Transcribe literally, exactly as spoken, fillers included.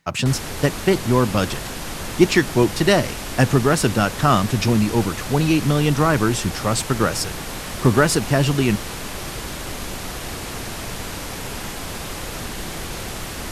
options that fit your budget. Get your quote today at Progressive dot com to join the over twenty-eight million drivers who trust Progressive. Progressive Casualty and